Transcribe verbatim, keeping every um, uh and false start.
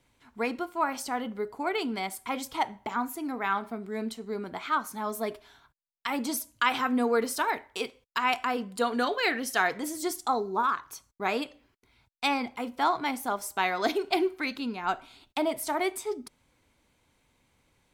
Right before I started recording this, I just kept bouncing around from room to room of the house. And I was like, I just, I have nowhere to start. It, I, I don't know where to start. This is just a lot, right? And I felt myself spiraling and freaking out. And it started to